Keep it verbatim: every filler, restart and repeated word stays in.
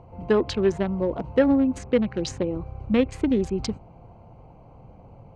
built to resemble a billowing spinnaker sail, makes it easy to